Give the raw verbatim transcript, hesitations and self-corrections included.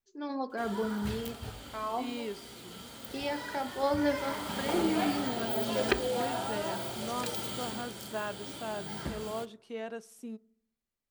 num lugar bonito, calmo, Isso. e acabou levando prejuízo, né? Pois é. Nossa, tô arrasada, sabe? Um relógio que era assim